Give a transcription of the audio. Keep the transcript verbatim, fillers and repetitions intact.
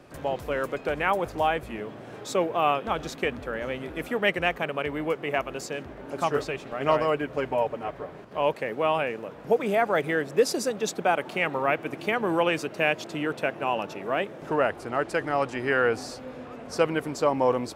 ball player, but uh, now with live view. So, uh, no, just kidding, Terry. I mean, if you're making that kind of money, we wouldn't be having this in a conversation, right? And although right. I did play ball, but not pro. Oh, okay, well, hey, look. What we have right here is this isn't just about a camera, right? But the camera really is attached to your technology, right? Correct, and our technology here is seven different cell modems